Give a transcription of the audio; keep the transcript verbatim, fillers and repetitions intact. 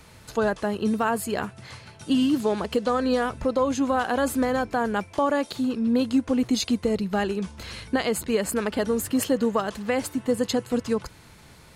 својата инвазија. И во Македонија продолжува размената на пораки меѓу политичките ривали. На Ес Би Ес на македонски следуваат вестите за четврти октомври.